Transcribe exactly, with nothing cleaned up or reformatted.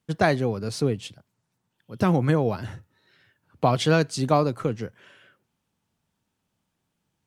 是带着我的 Switch 的，但我没有玩，保持了极高的克制。